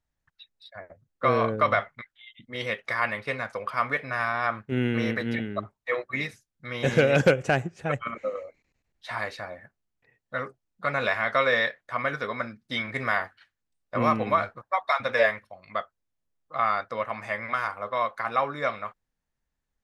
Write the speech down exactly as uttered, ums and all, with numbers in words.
ใช่เอก็ก็แบบอมีมีเหตุการณ์อย่างเช่นอ่ะสงครามเวียดนามอืมมีไปอืม เจอกับเอลวิสมี เออใช่ใช่เออใช่ใช่แล้วก็นั่นแหละฮะก็เลยทำให้รู้สึกว่ามันจริงขึ้นมาแต่อืมว่าผมว่าชอบการแสดงของแบบอ่าตัวทอมแฮงค์มากแล้วก็การเล่าเรื่องเนาะ